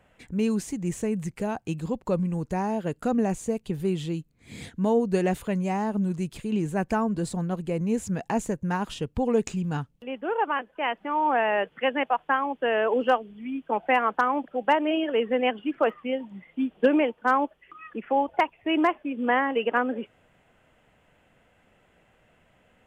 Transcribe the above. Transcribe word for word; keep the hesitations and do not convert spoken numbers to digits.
mais aussi des syndicats et groupes communautaires comme la S E C V G. Maude Lafrenière nous décrit les attentes de son organisme à cette marche pour le climat. Les deux revendications euh, très importantes euh, aujourd'hui qu'on fait entendre, il faut bannir les énergies fossiles d'ici deux mille trente. Il faut taxer massivement les grandes richesses.